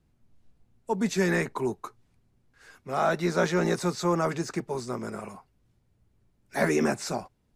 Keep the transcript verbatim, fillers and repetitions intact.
Obyčejný kluk. Mládí zažil něco, co ho navždycky poznamenalo. Nevíme co,